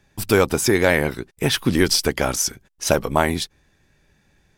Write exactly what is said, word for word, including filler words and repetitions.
O Toyota C H R é escolher destacar-se. Saiba mais